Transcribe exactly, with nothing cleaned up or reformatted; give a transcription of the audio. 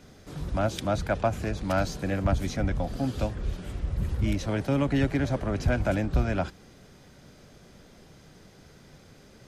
Más, más capaces, más tener más visión de conjunto y sobre todo lo que yo quiero es aprovechar el talento de la gente.